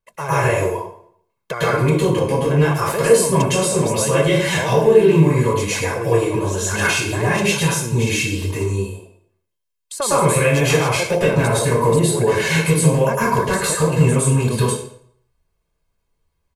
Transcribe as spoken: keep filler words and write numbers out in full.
Areo. Tak mi to dopodľa a v trestnom časovom slede hovorili moji rodičia o jednom z našich najšťastnejších dní. Samozrejme, že až o pätnásť rokov neskôr, keď som bol ako tak schopný rozumieť dosť